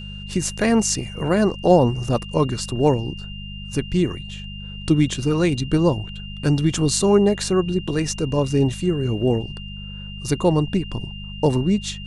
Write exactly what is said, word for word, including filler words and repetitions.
His fancy ran on that august world, the peerage, to which the lady belonged, and which was so inexorably placed above the inferior world, the common people, of which